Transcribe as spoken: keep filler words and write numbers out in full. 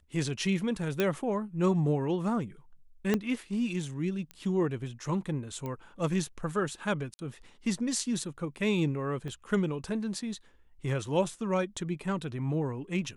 His achievement has therefore no moral value. And if he is really cured of his drunkenness or of his perverse habits, of his misuse of cocaine or of his criminal tendencies, he has lost the right to be counted a moral agent.